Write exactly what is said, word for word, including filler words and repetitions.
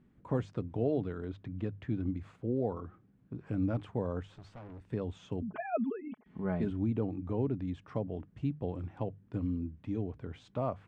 Of course, the goal there is to get to them before, and that's where our society fails so badly, right. is we don't go to these troubled people and help them deal with their stuff.